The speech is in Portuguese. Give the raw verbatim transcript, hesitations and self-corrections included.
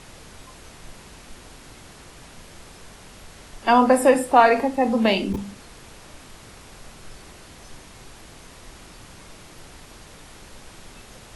É uma pessoa histórica que é do bem.